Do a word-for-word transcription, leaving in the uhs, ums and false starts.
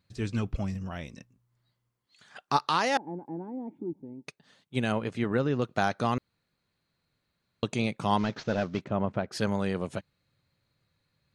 there's no point in writing it. I, I and, and I actually think, you know, if you really look back on looking at comics that have become a facsimile of a